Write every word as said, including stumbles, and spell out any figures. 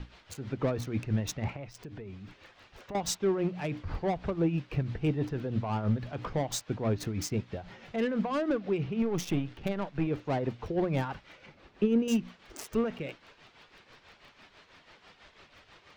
of the Grocery Commissioner has to be fostering a properly competitive environment across the grocery sector, and an environment where he or she cannot be afraid of calling out any flicker,